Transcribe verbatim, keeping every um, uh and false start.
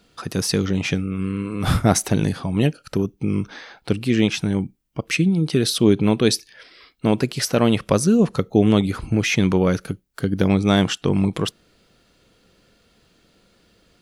хотят всех женщин остальных, а у меня как-то вот другие женщины вообще не интересуют. Ну, то есть, ну, вот таких сторонних позывов, как у многих мужчин бывает, как, когда мы знаем, что мы просто